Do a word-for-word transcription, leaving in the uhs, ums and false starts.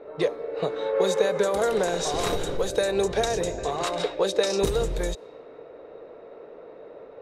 Yeah, huh. What's that Bell Hermes? Uh-huh. What's that new Patty? Uh-huh. What's that new little bitch?